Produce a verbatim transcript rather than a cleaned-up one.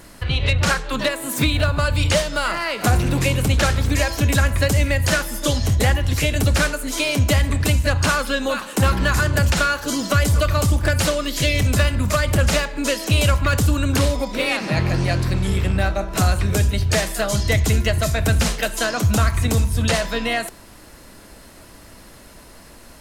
Den Takt und es ist wieder mal wie immer. Hey, Basel, du redest nicht deutlich wie rappst du die Lines, dein Immense, das ist dumm. Lern endlich reden, so kann das nicht gehen, denn du klingst nach Paselmund, nach einer anderen Sprache. Du weißt doch auch, du kannst so nicht reden. Wenn du weiter rappen willst, geh doch mal zu nem Logopäden. Er kann ja trainieren, aber Pasel wird nicht besser. Und der klingt erst auf, er versucht grad sein auf Maximum zu leveln. Er ist